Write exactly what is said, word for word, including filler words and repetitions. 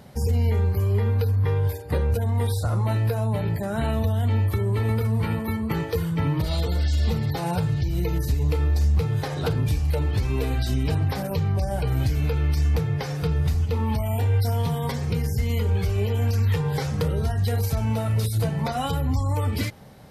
Sini ketemu sama kawan-kawanku, minta izin lanjutkan pengajian kemarin. Tolong izinin belajar sama Ustaz Mahmud.